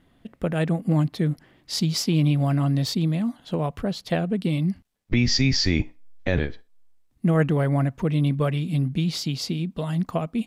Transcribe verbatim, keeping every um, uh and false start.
but I don't want to C C anyone on this email, so I'll press Tab again. B C C, edit. Nor do I want to put anybody in B C C, blind copy.